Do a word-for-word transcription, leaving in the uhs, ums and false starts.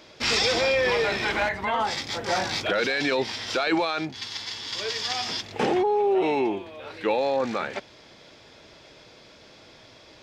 Go Daniel, day one. Ooh, gone mate.